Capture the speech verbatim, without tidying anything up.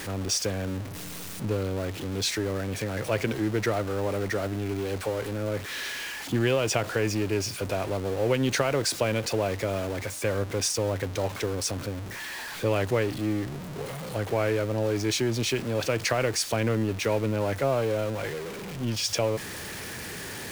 understand the like industry or anything, like like an Uber driver or whatever driving you to the airport, you know, like you realize how crazy it is at that level. Or when you try to explain it to like a, like a therapist or like a doctor or something, they're like, wait, you, like, why are you having all these issues and shit? And you like try to explain to them your job and they're like, oh yeah, and like you just tell them.